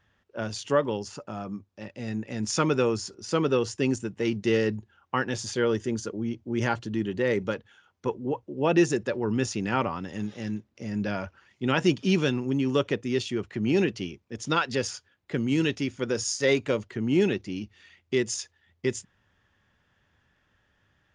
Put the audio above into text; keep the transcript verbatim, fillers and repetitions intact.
uh, struggles, um, and and some of those some of those things that they did aren't necessarily things that we we have to do today. But but what what is it that we're missing out on? And and and uh, you know, I think even when you look at the issue of community, it's not just community for the sake of community. It's it's